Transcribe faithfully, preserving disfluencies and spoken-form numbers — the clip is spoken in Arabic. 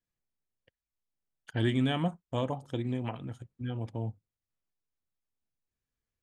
خليج نعمة، اه رحت خليج نعمة، خليج نعمة طبعا.